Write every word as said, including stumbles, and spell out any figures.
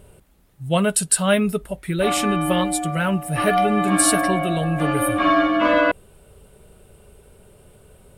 One at a time the population advanced around the headland and settled along the river.